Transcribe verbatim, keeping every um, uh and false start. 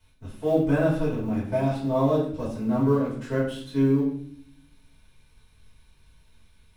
The full benefit of my vast knowledge plus a number of trips to